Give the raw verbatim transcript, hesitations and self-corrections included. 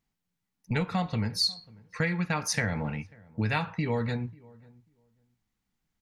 No compliments. Pray without ceremony, without the organ.